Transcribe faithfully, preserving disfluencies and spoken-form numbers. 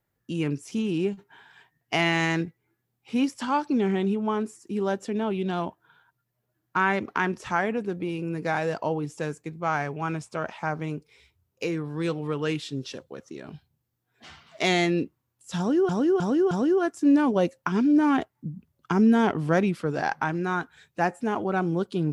E M T, and he's talking to her, and he wants, he lets her know, you know, I'm I'm tired of the being the guy that always says goodbye. I want to start having a real relationship with you. And Tully, Tully, Tully, Tully lets him know, like, I'm not, I'm not ready for that. I'm not, that's not what I'm looking